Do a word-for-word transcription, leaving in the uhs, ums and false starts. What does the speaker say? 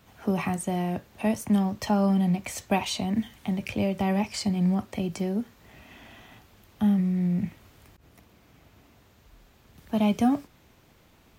who has a personal tone and expression and a clear direction in what they do. Um, but I don't